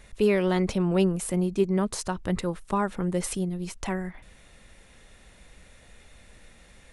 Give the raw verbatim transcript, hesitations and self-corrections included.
Fear lent him wings, and he did not stop until far from the scene of his terror.